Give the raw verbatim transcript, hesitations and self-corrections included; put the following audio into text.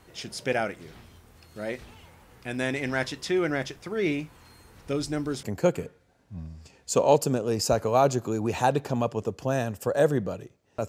should spit out at you, right? And then in Ratchet two and Ratchet three, those numbers can cook it. Mm. So ultimately, psychologically, we had to come up with a plan for everybody.